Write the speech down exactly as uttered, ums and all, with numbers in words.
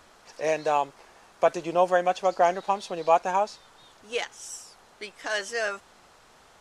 And um, but did you know very much about grinder pumps when you bought the house? Yes, because of